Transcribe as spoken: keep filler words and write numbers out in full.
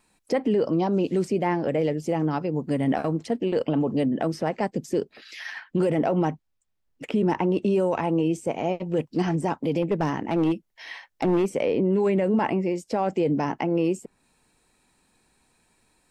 Chất lượng nha, Lucy đang ở đây là Lucy đang nói về một người đàn ông chất lượng, là một người đàn ông soái ca thực sự, người đàn ông mà khi mà anh ấy yêu, anh ấy sẽ vượt ngàn dặm để đến với bạn, anh ấy anh ấy sẽ nuôi nấng bạn, anh sẽ cho tiền bạn, anh ấy sẽ